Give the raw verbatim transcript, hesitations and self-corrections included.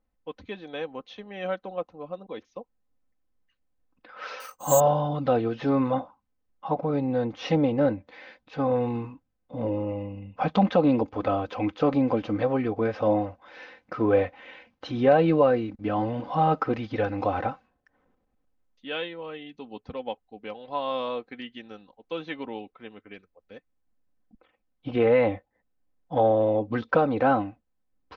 어떻게 지내? 뭐 취미 활동 같은 거 하는 거 있어? 아, 나 요즘 하고 있는 취미는 좀, 어, 활동적인 것보다 정적인 걸 좀 해보려고 해서 그 외 디아이와이 명화 그리기라는 거 알아? 디아이와이도 못 들어봤고 명화 그리기는 어떤 식으로 그림을 그리는 건데? 이게, 어, 물감이랑